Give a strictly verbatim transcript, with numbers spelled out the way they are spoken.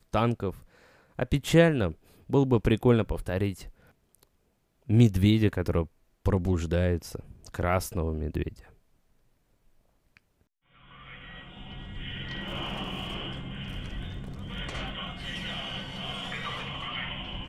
танков. А печально, было бы прикольно повторить медведя, который пробуждается, красного медведя.